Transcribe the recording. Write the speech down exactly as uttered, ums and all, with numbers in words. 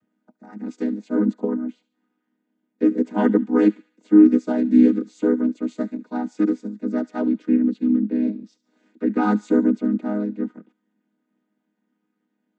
I understand the servants' quarters. It, it's hard to break through this idea that servants are second-class citizens, because that's how we treat them as human beings. But God's servants are entirely different.